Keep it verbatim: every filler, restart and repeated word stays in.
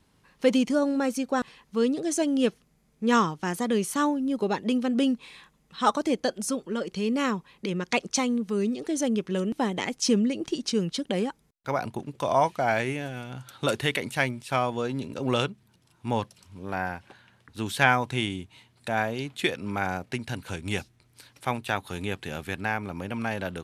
Vậy thì thưa ông Mai Duy Quang, với những cái doanh nghiệp nhỏ và ra đời sau như của bạn Đinh Văn Binh, họ có thể tận dụng lợi thế nào để mà cạnh tranh với những cái doanh nghiệp lớn và đã chiếm lĩnh thị trường trước đấy ạ? Các bạn cũng có cái lợi thế cạnh tranh so với những ông lớn. Một là dù sao thì cái chuyện mà tinh thần khởi nghiệp, phong trào khởi nghiệp thì ở Việt Nam là mấy năm nay là được